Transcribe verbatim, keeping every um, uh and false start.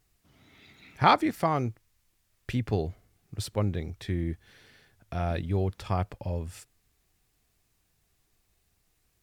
How have you found people responding to uh, your type of